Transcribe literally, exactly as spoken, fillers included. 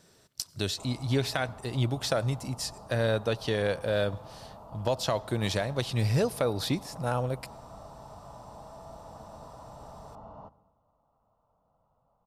Dus hier staat, in je boek staat niet iets uh, dat je uh, wat zou kunnen zijn. Wat je nu heel veel ziet, namelijk